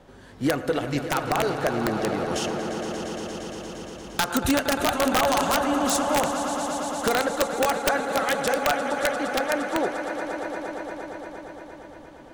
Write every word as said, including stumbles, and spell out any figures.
yang telah ditabalkan menjadi rasul. Aku tidak dapat membawa hal ini semua kerana kekuatan keajaiban bukan di tanganku.